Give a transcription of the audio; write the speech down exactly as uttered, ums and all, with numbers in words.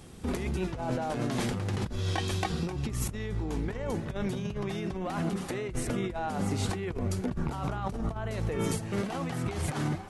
fico em cada um. No que sigo meu caminho e no ar que fez que assistiu. Abra um parênteses, não esqueça.